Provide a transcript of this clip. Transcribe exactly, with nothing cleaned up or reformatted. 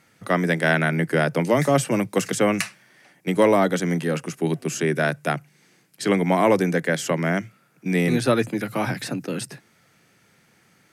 mitenkään enää nykyään. Että on vaan kasvanut, koska se on, niin kuin ollaan aikaisemminkin joskus puhuttu siitä, että silloin kun mä aloitin tekemään somea, niin... Niin sä olit mitä kahdeksantoista?